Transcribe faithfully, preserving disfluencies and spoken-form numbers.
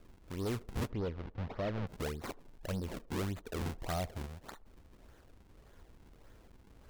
released videos of contrivances and displeased of the party.